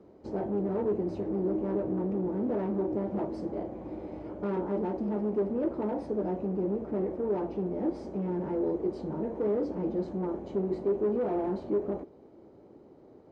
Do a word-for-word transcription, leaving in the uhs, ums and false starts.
Let me know. We can certainly look at it one-to-one, but I hope that helps a bit. Um, I'd like to have you give me a call so that I can give you credit for watching this, and I will. It's not a quiz. I just want to speak with you. I'll ask you a couple